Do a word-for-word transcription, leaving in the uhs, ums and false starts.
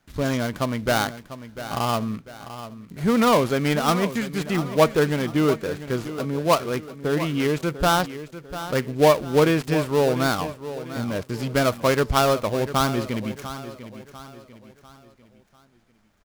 planning on coming back. Um, um, who knows? I mean, I'm interested to see what they're going to do with this. Because, I mean, what, like thirty years have passed? Like, what? what is his role now in this? Has he been a fighter pilot the whole time? He's going to be...